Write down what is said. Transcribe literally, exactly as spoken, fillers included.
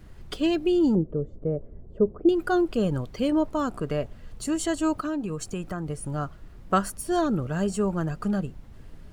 警備員として食品関係のテーマパークで駐車場管理をしていたんですが、バスツアーの来場がなくなり、